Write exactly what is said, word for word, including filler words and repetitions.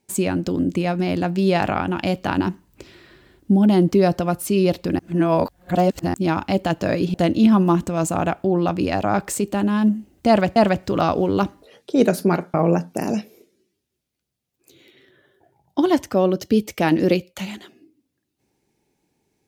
asiantuntija meillä vieraana etänä. Monen työt ovat siirtyneet no, ja etätöihin, joten ihan mahtavaa saada Ulla vieraaksi tänään. Terve, tervetuloa Ulla. Kiitos Martta olla täällä. Oletko ollut pitkään yrittäjänä?